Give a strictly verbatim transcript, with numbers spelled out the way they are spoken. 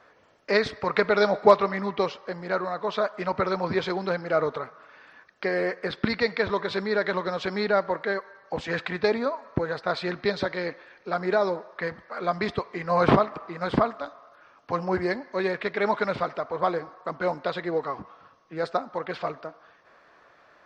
es por qué perdemos cuatro minutos en mirar una cosa y no perdemos diez segundos en mirar otra. Que expliquen qué es lo que se mira, qué es lo que no se mira, por qué, o si es criterio, pues ya está. Si él piensa que la ha mirado, que la han visto y no es falta, y no es falta, pues muy bien. Oye, es que creemos que no es falta. Pues vale, campeón, te has equivocado. Y ya está, porque es falta.